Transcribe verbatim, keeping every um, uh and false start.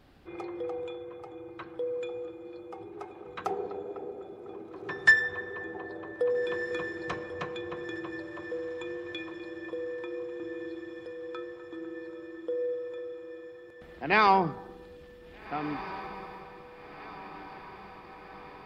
And now, come